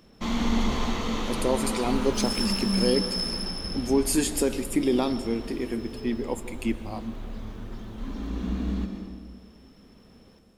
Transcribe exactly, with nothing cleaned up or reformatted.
Das Dorf ist landwirtschaftlich geprägt, obwohl zwischenzeitlich viele Landwirte ihre Betriebe aufgegeben haben.